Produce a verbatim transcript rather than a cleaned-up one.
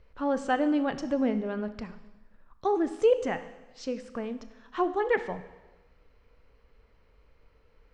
Paula suddenly went to the window and looked out. "Oh, Lisita!" she exclaimed. "How wonderful!"